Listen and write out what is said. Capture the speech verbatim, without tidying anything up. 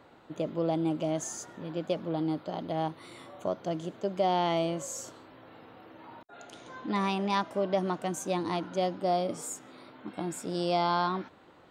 tiap bulannya guys. Jadi tiap bulannya tuh ada foto gitu guys. Nah ini aku udah makan siang aja guys, makan siang